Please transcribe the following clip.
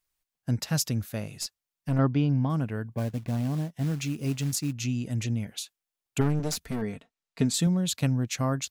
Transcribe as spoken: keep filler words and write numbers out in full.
and testing phase and are being monitored by the Guyana Energy Agency G engineers. During this period, consumers can recharge